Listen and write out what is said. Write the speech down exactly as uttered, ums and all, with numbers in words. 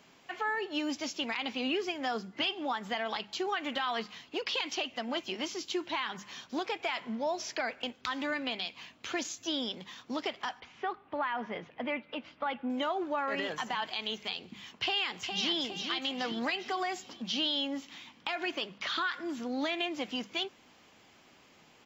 Never used a steamer, and if you're using those big ones that are like two hundred dollars, you can't take them with you. This is two pounds. Look at that wool skirt in under a minute. Pristine. Look at uh, silk blouses. There, it's like no worry about anything. Pants, Pants jeans. Pants, I mean, the jeans. wrinkleless jeans, everything. Cottons, linens. If you think